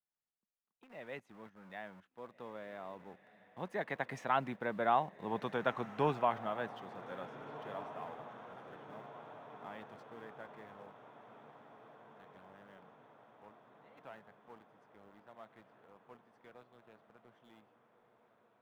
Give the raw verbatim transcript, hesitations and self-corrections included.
Iné veci, možno, neviem, športové alebo hociaké také srandy preberal, lebo toto je taká dosť vážna vec, čo sa teraz včera stalo. A je to skorej takého, takého, neviem, pol, nie je to ani tak politického význam, a keď politické rozhodnutia z predošlých